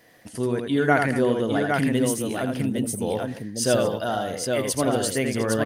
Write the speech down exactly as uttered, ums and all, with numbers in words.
fluid. You're not going to be able to like convince the unconvincible. So, uh, so it's one of those things where like